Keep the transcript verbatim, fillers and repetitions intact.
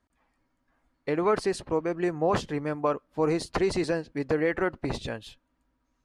Edwards is probably most remembered for his three seasons with the Detroit Pistons.